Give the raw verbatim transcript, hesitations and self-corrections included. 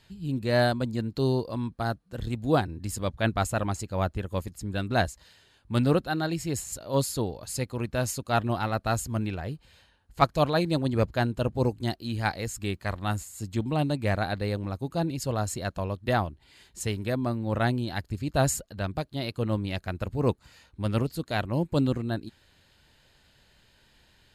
hingga menyentuh empat ribuan disebabkan pasar masih khawatir covid sembilan belas. Menurut analisis O S O, Sekuritas Soekarno Alatas menilai faktor lain yang menyebabkan terpuruknya I H S G karena sejumlah negara ada yang melakukan isolasi atau lockdown, sehingga mengurangi aktivitas, dampaknya ekonomi akan terpuruk. Menurut Soekarno, penurunan